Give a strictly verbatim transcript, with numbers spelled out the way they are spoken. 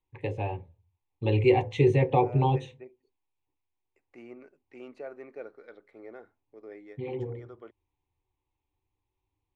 कैसा है? बल्कि अच्छे से टॉप यार नॉच। देख देख, तीन तीन चार दिन का रख, रखेंगे ना, वो तो यही है, छुट्टियां तो पड़ी।